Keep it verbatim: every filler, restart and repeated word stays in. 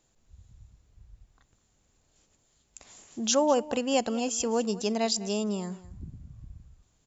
джой привет у меня сегодня день рождения